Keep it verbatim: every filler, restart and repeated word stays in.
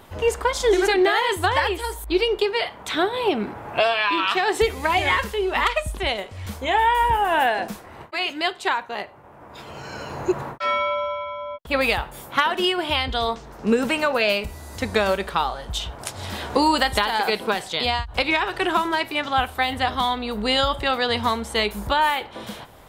These questions are not advice. You didn't give it time. Uh, you chose it right yeah. after you asked it. Yeah. Wait, milk chocolate. Here we go. How do you handle moving away to go to college? Ooh, that's That's tough. a good question. Yeah. If you have a good home life, you have a lot of friends at home, you will feel really homesick, but